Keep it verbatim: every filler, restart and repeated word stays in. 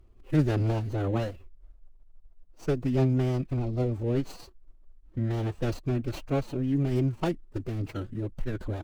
"Hugo moves our way," said the young man in a low voice. "Manifest no distress, or you may invite the danger, you peer-clap."